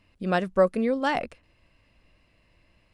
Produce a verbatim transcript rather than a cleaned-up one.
You might have broken your leg.